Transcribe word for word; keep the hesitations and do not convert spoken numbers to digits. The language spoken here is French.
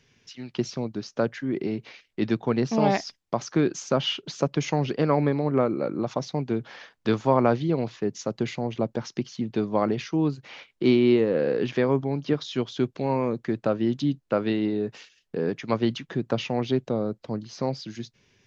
C'est une question de statut et, et de Ouais, connaissance parce que ça, ch- ça te change énormément la, la- la façon de, de voir la vie en fait. Ça te change la perspective de voir les choses. Et euh, je vais rebondir sur ce point que tu avais dit. T'avais, euh, tu m'avais dit que tu as changé ta, ton licence juste